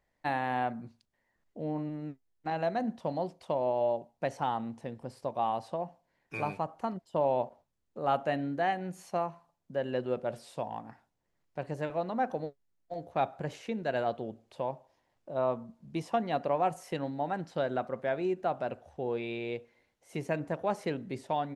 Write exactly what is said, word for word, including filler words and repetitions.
un elemento molto pesante in questo caso la Mm, fa tanto la tendenza delle due persone, perché secondo me comunque a prescindere da tutto, eh, bisogna trovarsi in un momento della propria vita per cui si sente quasi il bisogno